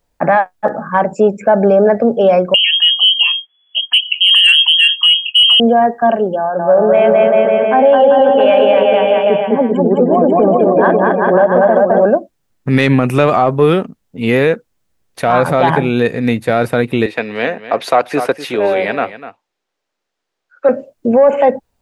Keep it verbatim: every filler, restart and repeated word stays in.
अतः हर चीज का ब्लेम ना तुम एआई को एंजॉय कर लिया और बोल रहे अरे ये एआई है, बोलो नहीं मतलब अब ये चार हाँ साल क्या के ले- नहीं चार साल के रिलेशन में अब साक्षी सच्ची हो गई है ना। वो सच